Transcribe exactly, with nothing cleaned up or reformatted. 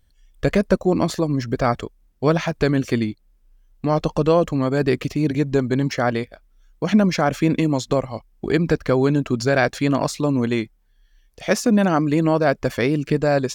تكاد تكون أصلا مش بتاعته ولا حتى ملك ليه، معتقدات ومبادئ كتير جدا بنمشي عليها وإحنا مش عارفين إيه مصدرها وإمتى اتكونت واتزرعت فينا أصلا وليه. تحس إننا عاملين وضع التفعيل كده